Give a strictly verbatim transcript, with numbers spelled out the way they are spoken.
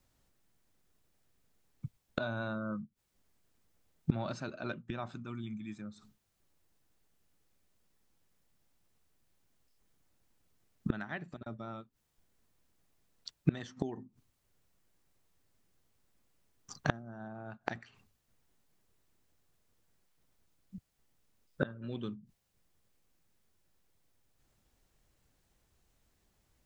آه ما هو اسهل بيلعب في الدوري الانجليزي مثلا. ما انا عارف انا ب... ماشي كورة. آه اكل. آه مدن.